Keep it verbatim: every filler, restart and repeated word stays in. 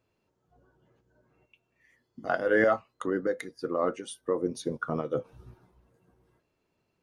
By area, Quebec is the largest province in Canada.